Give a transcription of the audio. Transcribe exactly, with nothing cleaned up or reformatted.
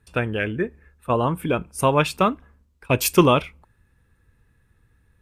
geldi falan filan. Savaştan kaçtılar.